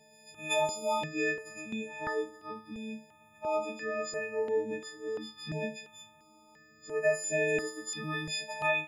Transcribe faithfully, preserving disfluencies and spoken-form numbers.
So that's the